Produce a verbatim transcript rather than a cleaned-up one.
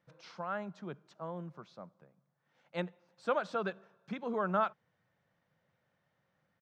trying to atone for something. And so much so that people who are not